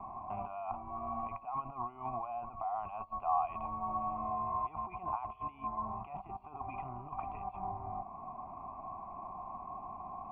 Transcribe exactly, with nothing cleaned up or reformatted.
and uh, examine the room where the Baroness died. If we can actually get it so that we can look at it.